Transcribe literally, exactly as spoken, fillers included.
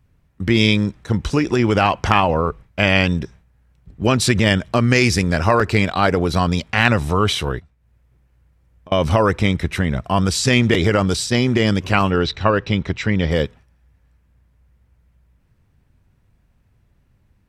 being completely without power, and once again, amazing that Hurricane Ida was on the anniversary of Hurricane Katrina, on the same day, hit on the same day in the calendar as Hurricane Katrina hit.